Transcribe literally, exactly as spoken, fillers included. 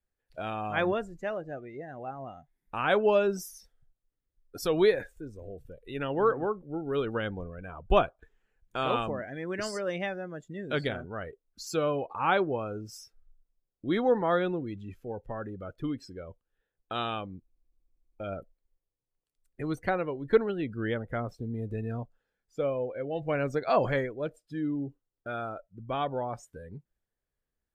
Um, I was a Teletubby, yeah, Lala. I was. So we. This is the whole thing. You know, we're we're we're really rambling right now, but um, go for it. I mean, we don't really have that much news again, so. Right? So I was. We were Mario and Luigi for a party about two weeks ago. Um, uh, it was kind of a we couldn't really agree on a costume, me and Danielle. So at one point I was like, "Oh, hey, let's do uh the Bob Ross thing."